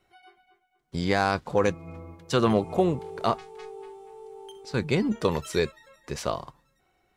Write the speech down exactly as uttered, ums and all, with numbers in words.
いやー、これ、ちょっともう、こん、あ、それ、ゲントの杖ってさ、